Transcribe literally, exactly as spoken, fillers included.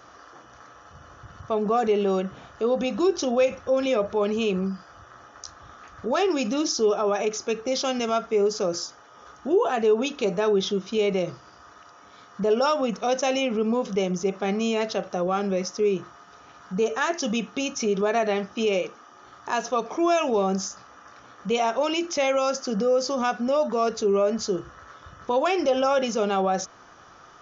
from God alone. It will be good to wait only upon Him. When we do so, our expectation never fails us. Who are the wicked that we should fear them? The Lord will utterly remove them. Zephaniah chapter one verse three. They are to be pitied rather than feared. As for cruel ones, they are only terrors to those who have no God to run to. For when the Lord is on our side,